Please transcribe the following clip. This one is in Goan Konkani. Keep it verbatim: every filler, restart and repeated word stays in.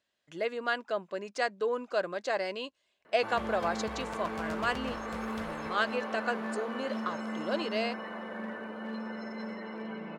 व्हडले विमान कंपनीच्या दोन कर्मचाऱ्यांनी एका प्रवाशाची फकाणां मारली आनी मागीर ताका जमनीर आपटिलो न्ही रे.